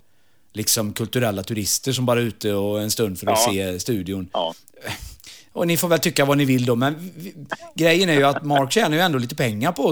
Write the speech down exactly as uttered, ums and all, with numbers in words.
liksom kulturella turister som bara är ute och en stund för att ja. se studion. Ja. Och ni får väl tycka vad ni vill då, men vi, grejen är ju att Mark tjänar ju ändå lite pengar på